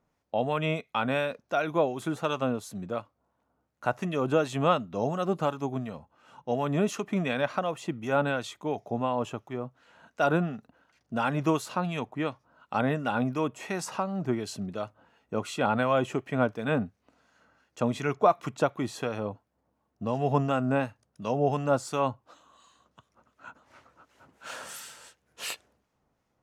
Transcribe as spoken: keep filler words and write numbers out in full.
어머니, 아내, 딸과 옷을 사러 다녔습니다. 같은 여자지만 너무나도 다르더군요. 어머니는 쇼핑 내내 한없이 미안해하시고 고마워하셨고요. 딸은 난이도 상이었고요. 아내는 난이도 최상 되겠습니다. 역시 아내와의 쇼핑할 때는 정신을 꽉 붙잡고 있어야 해요. 너무 혼났네. 너무 혼났어.